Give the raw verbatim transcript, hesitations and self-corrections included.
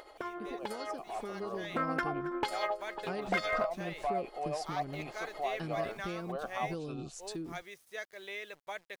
If it wasn't for little Rawdon, I'd have cut my throat this morning, and that damned villains too.